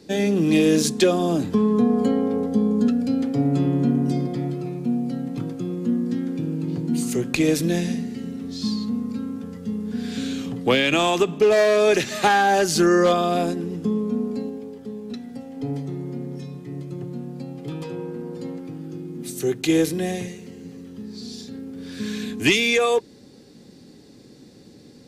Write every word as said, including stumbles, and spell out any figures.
Thing is done. Forgiveness. When all the blood has run. Forgiveness. The open